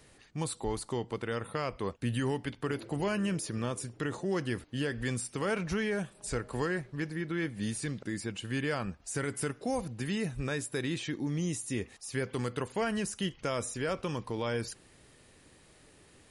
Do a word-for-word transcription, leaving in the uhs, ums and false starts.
Московського патріархату. Під його підпорядкуванням сімнадцять приходів. Як він стверджує, церкви відвідує вісім тисяч вірян. Серед церков дві найстаріші у місті – Свято-Митрофанівський та Свято-Миколаївський.